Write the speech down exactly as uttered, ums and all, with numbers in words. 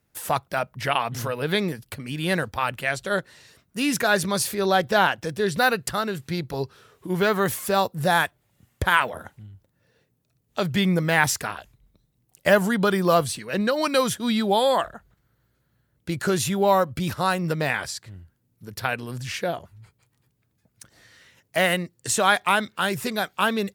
fucked up job for a living, a comedian or podcaster. These guys must feel like that, that there's not a ton of people who've ever felt that power of being the mascot. Everybody loves you, and no one knows who you are because you are behind the mask, mm. the title of the show. And so I, I'm, I think I'm, I'm in